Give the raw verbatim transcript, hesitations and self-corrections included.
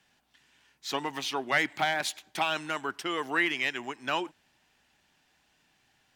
Some of us are way past time number two of reading it, and we, no,